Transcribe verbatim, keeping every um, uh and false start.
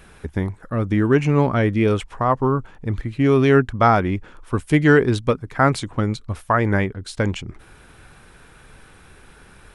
I think, are the original ideas proper and peculiar to body, for figure is but the consequence of finite extension.